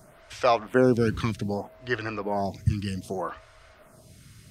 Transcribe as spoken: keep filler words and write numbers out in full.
felt very, very comfortable giving him the ball in game four.